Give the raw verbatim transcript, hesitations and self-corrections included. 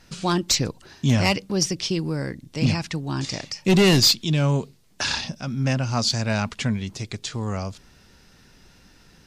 Want to. Yeah. That was the key word. They yeah. have to want it. It is. You know, Meadow House I had an opportunity to take a tour of.